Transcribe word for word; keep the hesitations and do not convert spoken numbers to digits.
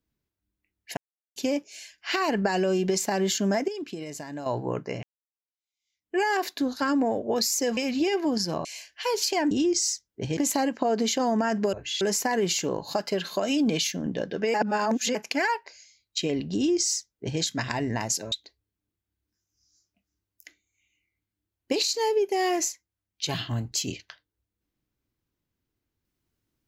که هر بلایی به سرش اومده این پیرزنه آورده. رفت تو غم و غصه و گریه و زار. هرچی هم ایست به پسر پادشاه آمد بالا سرشو خاطرخواهی نشون داد و به معموشت کرد، چلگیس بهش محل نذاشت. بشنوید از جهانتیغ.